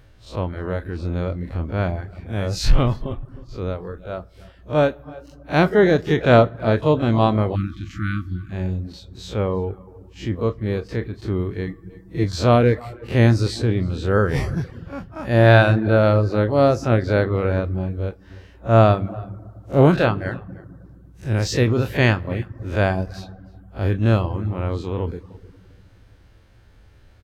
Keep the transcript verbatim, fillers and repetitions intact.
saw my records and they let me come back. Yeah, so, so that worked out. But after I got kicked out, I told my mom I wanted to travel, and so she booked me a ticket to e- exotic Kansas City, Missouri. And uh, I was like, well, that's not exactly what I had in mind, but um, I went down there, and I stayed with a family that I had known when I was a little bit